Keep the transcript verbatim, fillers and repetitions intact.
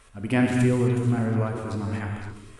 I began to feel that if married life was not happy,